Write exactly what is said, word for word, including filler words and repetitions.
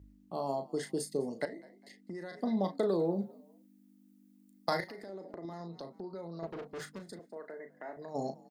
ఆహ్, పుష్పిస్తూ ఉంటాయి. ఈ రకం మొక్కలు పగటికాల ప్రమాణం తక్కువగా ఉన్నప్పుడు పుష్పించకపోవటానికి కారణం